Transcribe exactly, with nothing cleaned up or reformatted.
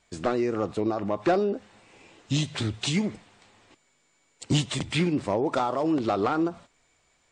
na hery rajonary mampianina hitodio hitodio ny vahoaka arao ny lalàna